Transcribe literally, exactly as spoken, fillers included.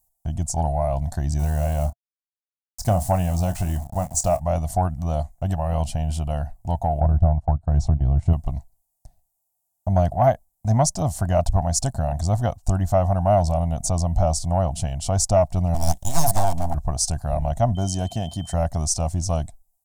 it gets a little wild and crazy there. I, uh, it's kind of funny. I was actually went and stopped by the Ford, the, I get my oil changed at our local Watertown Ford Chrysler dealership, and I'm like, why? They must have forgot to put my sticker on, because I've got thirty-five hundred miles on it, and it says I'm past an oil change. So I stopped in there, and I'm like, you guys gotta remember to put a sticker on. I'm like, I'm busy, I can't keep track of this stuff. He's like,